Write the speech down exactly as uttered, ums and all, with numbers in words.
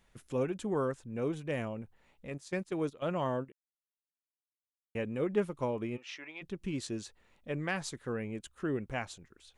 It floated to Earth, nose down, and since it was unarmed, he had no difficulty in shooting it to pieces and massacring its crew and passengers.